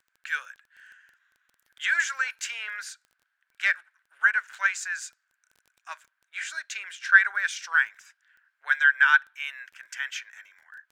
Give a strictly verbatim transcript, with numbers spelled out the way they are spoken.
good. Usually teams get rid of places of... Usually teams trade away a strength when they're not in contention anymore.